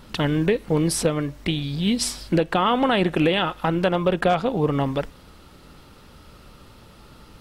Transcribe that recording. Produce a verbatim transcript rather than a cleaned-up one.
and one seventy is இந்த காமனா இருக்கு இல்லையா அந்த நம்பருக்காக ஒரு நம்பர்